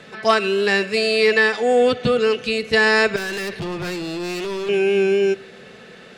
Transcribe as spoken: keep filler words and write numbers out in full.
الذين أوتوا الكتاب لتبينن